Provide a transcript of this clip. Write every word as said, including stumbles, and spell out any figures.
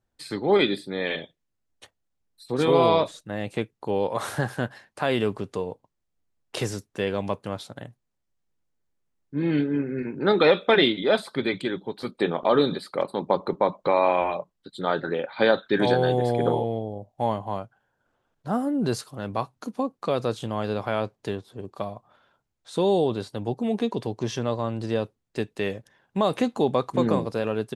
すごいですね。それは、そうですね。結構体力と削って頑張ってましたね。うんうんうん。なんかやっぱり安くできるコツっていうのはあるんですか？そのバックパッカーたちの間で流行ってるじゃないですけど。おー、はいはい。なんですかね。バックパッカーたちの間で流行ってるというか、そうですね。僕も結構特殊な感じでやってて、まあ結構バックパッカーのうん。方やられて